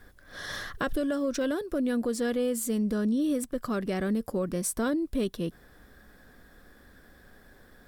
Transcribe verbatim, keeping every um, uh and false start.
عبدالله اوجالان بنیانگذار زندانی حزب کارگران کردستان پی کی